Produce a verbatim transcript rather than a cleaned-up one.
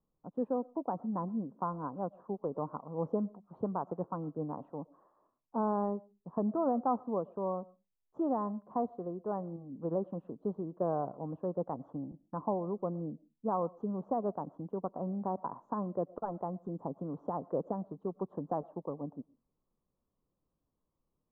啊，就是说不管是男女方啊要出轨都好，我先先把这个放一边来说。呃，很多人告诉我说，既然开始了一段 relationship， 就是一个我们说一个感情，然后如果你要进入下一个感情，就把应该把上一个断干净才进入下一个，这样子就不存在出轨问题。